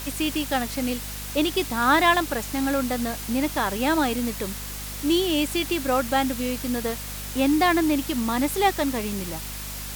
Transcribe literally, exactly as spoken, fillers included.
I C T കണക്ഷനിൽ എനിക്ക് ധാരാളം പ്രശ്നങ്ങളുണ്ടെന്ന് നിനക്ക് അറിയാമായിരുന്നിട്ടും നീ എ സി ടി ബ്രോഡ്ബാൻഡ് ഉപയോഗിക്കുന്നത് എന്താണെന്ന് എനിക്ക് മനസ്സിലാക്കാൻ കഴിയുന്നില്ല.